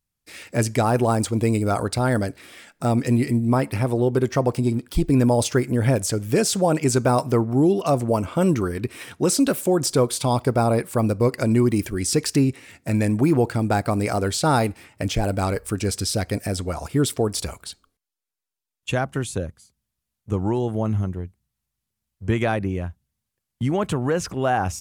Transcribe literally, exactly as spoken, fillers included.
as guidelines when thinking about retirement. Um, and you, you might have a little bit of trouble keeping, keeping them all straight in your head. So this one is about the rule of one hundred. Listen to Ford Stokes talk about it from the book Annuity three sixty, and then we will come back on the other side and chat about it for just a second as well. Here's Ford Stokes. Chapter six, the rule of one hundred. Big idea. You want to risk less